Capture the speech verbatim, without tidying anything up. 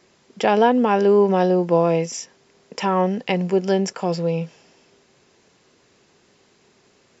Jalan Malu Malu Boys' Town and Woodlands Causeway